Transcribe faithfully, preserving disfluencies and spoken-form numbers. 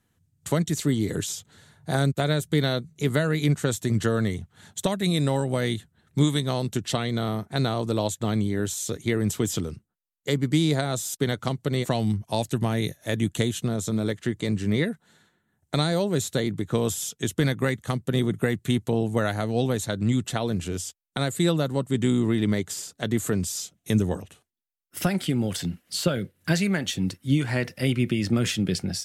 twenty-three years. And that has been a, a very interesting journey, starting in Norway, moving on to China, and now the last nine years here in Switzerland. A B B has been a company from after my education as an electric engineer. And I always stayed because it's been a great company with great people where I have always had new challenges. And I feel that what we do really makes a difference in the world. Thank you, Morten. So, as you mentioned, you head A B B's motion business.